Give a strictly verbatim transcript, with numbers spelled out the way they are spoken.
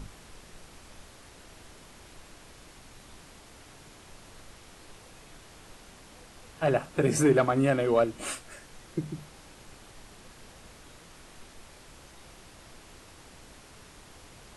A las tres de la mañana igual.